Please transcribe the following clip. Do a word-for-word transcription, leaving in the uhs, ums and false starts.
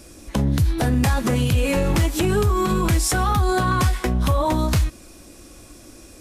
Another year with you is all I